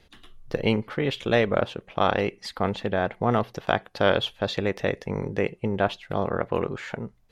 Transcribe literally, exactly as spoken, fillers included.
The increased labor supply is considered one of the factors facilitating the Industrial Revolution.